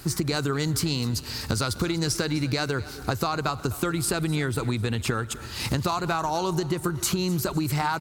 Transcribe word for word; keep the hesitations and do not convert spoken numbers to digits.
together in teams. As I was putting this study together, I thought about the thirty-seven years that we've been a church and thought about all of the different teams that we've had